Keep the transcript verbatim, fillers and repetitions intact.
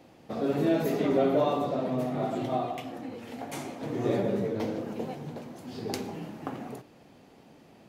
Selanjutnya sesi dakwah bersama Kak Pihak.